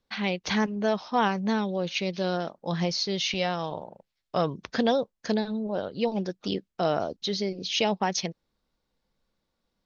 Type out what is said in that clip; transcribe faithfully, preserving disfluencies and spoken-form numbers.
海滩的话，那我觉得我还是需要，嗯、可能可能我用的地，呃，就是需要花钱